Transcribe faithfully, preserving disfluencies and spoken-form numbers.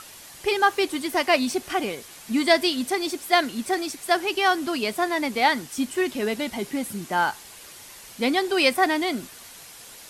필 머피 주지사가 이십팔일 뉴저지 이천이십삼 이천이십사 회계연도 예산안에 대한 지출 계획을 발표했습니다. 내년도 예산안은